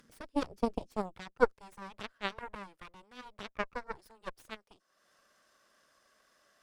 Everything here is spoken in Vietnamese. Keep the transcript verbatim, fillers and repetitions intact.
xuất hiện trên thị trường cá cược thế giới đã khá lâu đời và đến nay đã có cơ hội du nhập sang thị